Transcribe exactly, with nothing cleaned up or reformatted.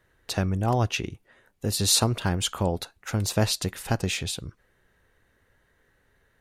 terminology, this is sometimes called transvestic fetishism.